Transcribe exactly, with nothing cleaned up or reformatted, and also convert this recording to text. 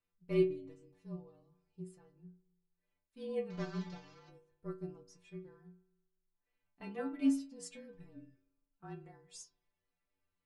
Baby doesn't feel well, he said, feeding the brown dog with broken lumps of sugar. And nobody's to disturb him. I'm nurse.